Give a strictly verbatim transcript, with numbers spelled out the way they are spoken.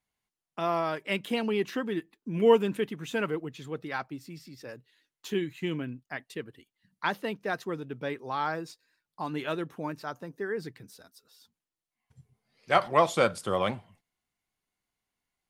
Uh, and can we attribute it, more than fifty percent of it, which is what the I P C C said, to human activity? I think that's where the debate lies. On the other points, I think there is a consensus. Yep, well said, Sterling.